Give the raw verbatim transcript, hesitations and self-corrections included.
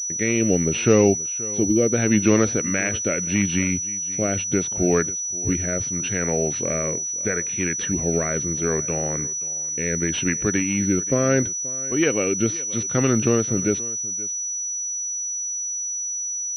game on the show. So we'd love to have you join us at mash.gg slash discord. We have some channels uh, dedicated to Horizon Zero Dawn, and they should be pretty easy to find. But yeah, just just come in and join us in the Discord.